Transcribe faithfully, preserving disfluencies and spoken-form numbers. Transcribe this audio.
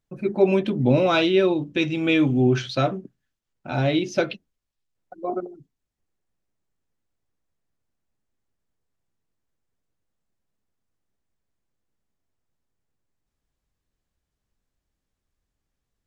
Não ficou muito bom, aí eu perdi meio gosto, sabe? Aí, só que agora,